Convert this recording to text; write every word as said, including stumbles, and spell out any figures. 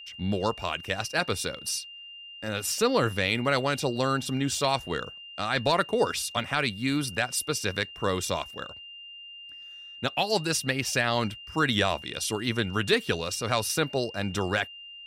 more podcast episodes. In a similar vein, when I wanted to learn some new software, I bought a course on how to use that specific pro software. Now, all of this may sound pretty obvious or even ridiculous of how simple and direct